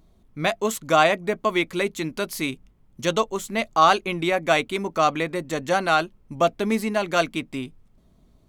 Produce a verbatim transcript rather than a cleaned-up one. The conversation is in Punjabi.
ਮੈਂ ਉਸ ਗਾਇਕ ਦੇ ਭਵਿੱਖ ਲਈ ਚਿੰਤਤ ਸੀ ਜਦੋਂ ਉਸ ਨੇ ਆਲ ਇੰਡੀਆ ਗਾਇਕੀ ਮੁਕਾਬਲੇ ਦੇ ਜੱਜਾਂ ਨਾਲ ਬਦਤਮੀਜ਼ੀ ਨਾਲ ਗੱਲ ਕੀਤੀ।